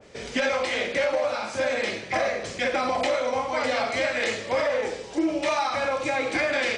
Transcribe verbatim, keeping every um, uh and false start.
Quiero que, que bola hacer, hey, que estamos a fuego, vamos allá, viene, hey, Cuba, pero que hay tiene.